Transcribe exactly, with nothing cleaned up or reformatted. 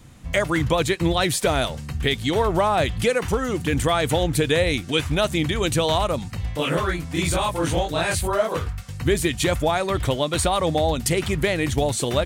Every budget and lifestyle. Pick your ride, get approved, and drive home today with nothing due until autumn. But hurry, these offers won't last forever. Visit Jeff Weiler Columbus Auto Mall and take advantage while select